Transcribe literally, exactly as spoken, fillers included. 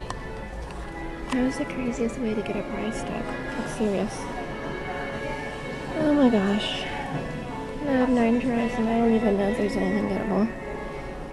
That was the craziest way to get a prize tag. That's serious. Oh my gosh. I have nine tries and I don't even know if there's anything gettable.